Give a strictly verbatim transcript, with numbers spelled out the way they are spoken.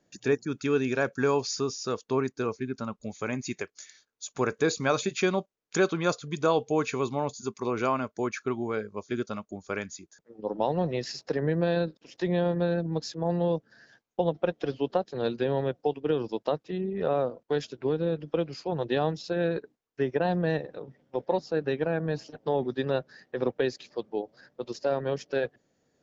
Трети отива да играе плейоф с вторите в лигата на конференциите. Според теб смяташ ли, че едно трето място би дало повече възможности за продължаване в повече кръгове в лигата на конференциите? Нормално, ние се стремиме да постигнем максимално по-напред резултати, нали? Да имаме по-добри резултати, а кое ще дойде добре дошло. Надявам се да играеме, въпросът е да играеме след нова година европейски футбол, да доставяме още